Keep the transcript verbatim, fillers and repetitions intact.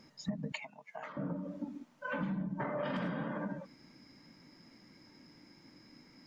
Send the camel driver.